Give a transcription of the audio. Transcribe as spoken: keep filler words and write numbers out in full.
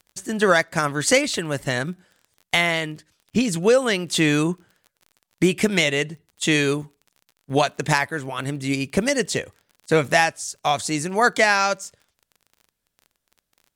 in direct conversation with him, and he's willing to be committed to what the Packers want him to be committed to. So if that's off-season workouts,